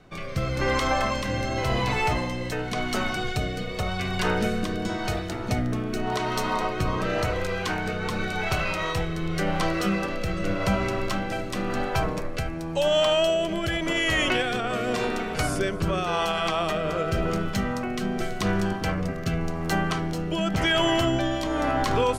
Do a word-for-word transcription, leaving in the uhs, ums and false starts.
Oh, moreninha sem par, botei um, dois,